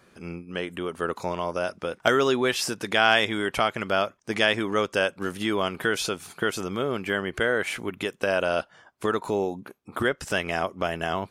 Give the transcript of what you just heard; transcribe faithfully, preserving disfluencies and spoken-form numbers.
and make do it vertical and all that. But I really wish that the guy who we were talking about, the guy who wrote that review on Curse of Curse of the Moon, Jeremy Parish, would get that uh, vertical g- grip thing out by now.